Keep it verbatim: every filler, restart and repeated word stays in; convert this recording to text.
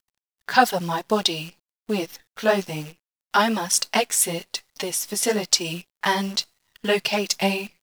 cover my body with clothing. I must exit this facility and locate a